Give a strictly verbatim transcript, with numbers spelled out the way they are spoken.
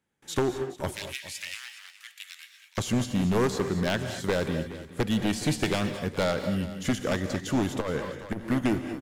stå og og synes, de er noget så bemærkelsesværdige, fordi det er sidste gang, at der i tysk arkitekturhistorie blev bygget